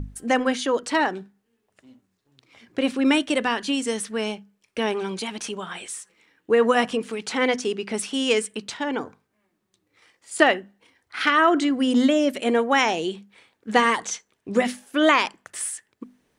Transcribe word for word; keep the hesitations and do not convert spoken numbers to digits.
then we're short term. But if we make it about Jesus, we're going longevity-wise. We're working for eternity because he is eternal. So how do we live in a way that reflects